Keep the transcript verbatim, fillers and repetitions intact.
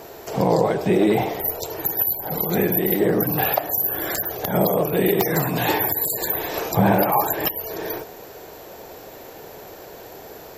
All right there. Oh, there and oh, there and wow.